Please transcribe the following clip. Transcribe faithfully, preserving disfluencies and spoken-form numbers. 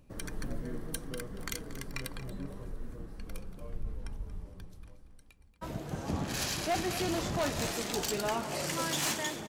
Ja bih si jednu školjkicu kupila.